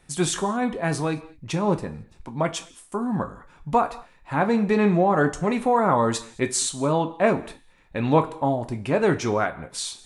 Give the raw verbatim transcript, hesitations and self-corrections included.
It's described as like gelatin, but much firmer. But having been in water twenty-four hours, it swelled out and looked altogether gelatinous.